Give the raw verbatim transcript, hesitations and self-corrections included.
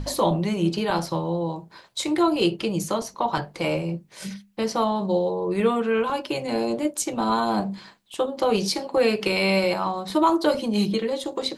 수 없는 일이라서 충격이 있긴 있었을 것 같아. 그래서 뭐 위로를 하기는 했지만 좀 더 이 친구에게 어, 소망적인 얘기를 해주고